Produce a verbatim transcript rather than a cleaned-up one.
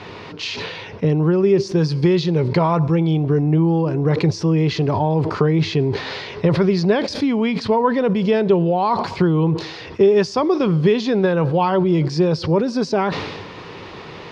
And really, it's this vision of God bringing renewal and reconciliation to all of creation. And for these next few weeks, what we're going to begin to walk through is some of the vision then of why we exist. What is this act?